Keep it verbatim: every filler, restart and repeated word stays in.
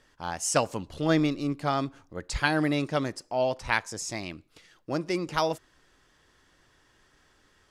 uh, self-employment income, retirement income, it's all taxed the same. One thing California